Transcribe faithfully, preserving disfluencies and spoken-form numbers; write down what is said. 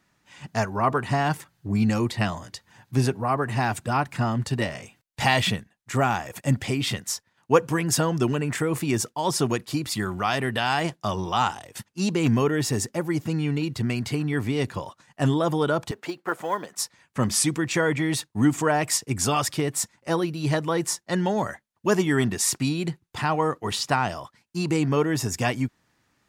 At Robert Half, we know talent. Visit robert half dot com today. Passion, drive, and patience. What brings home the winning trophy is also what keeps your ride or die alive. eBay Motors has everything you need to maintain your vehicle and level it up to peak performance. From superchargers, roof racks, exhaust kits, L E D headlights, and more. Whether you're into speed, power, or style, eBay Motors has got you.